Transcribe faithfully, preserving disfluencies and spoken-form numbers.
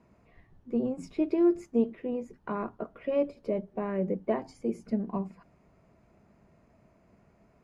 The institute's degrees are accredited by the Dutch system of